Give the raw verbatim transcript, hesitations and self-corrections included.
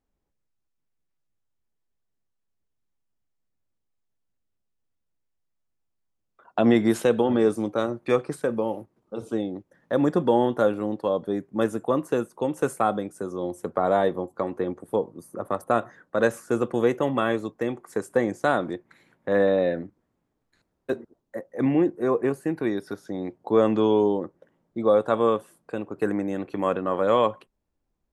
Amiga, isso é bom mesmo, tá? Pior que isso é bom. Assim, é muito bom estar junto, óbvio. Mas quando vocês, como vocês sabem que vocês vão separar e vão ficar um tempo fo- afastar, parece que vocês aproveitam mais o tempo que vocês têm, sabe? É, é, é muito, eu, eu sinto isso, assim, quando. Igual eu tava ficando com aquele menino que mora em Nova York.